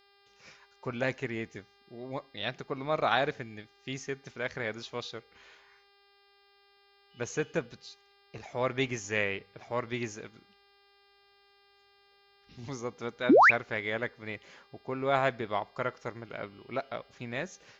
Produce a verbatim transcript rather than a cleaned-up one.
كلها كرييتيف و... يعني انت كل مرة عارف ان في ست في الاخر هي ديش فاشر. بس انت بت... الحوار بيجي ازاي الحوار بيجي ازاي بالظبط، انت قاعد مش عارف هي جايلك منين، وكل واحد بيبقى عبقري اكتر من اللي قبله. لا، وفي ناس